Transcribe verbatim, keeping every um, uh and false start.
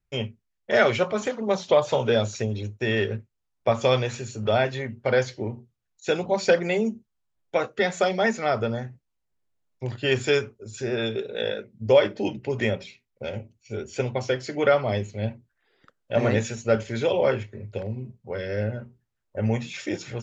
Sim. É, eu já passei por uma situação dessa, assim, de ter passado a necessidade, parece que você não consegue nem pa- pensar em mais nada, né? Porque você, você, é, dói tudo por dentro, né? Você, você não consegue segurar mais, né? É uma É, necessidade fisiológica, então é, é muito difícil